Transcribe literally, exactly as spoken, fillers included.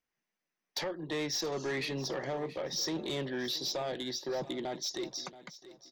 Tartan Day celebrations are held by Saint Andrew's societies throughout the United States.